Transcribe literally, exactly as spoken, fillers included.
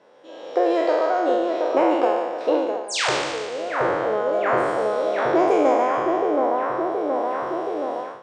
というところに何か意味がなぜなら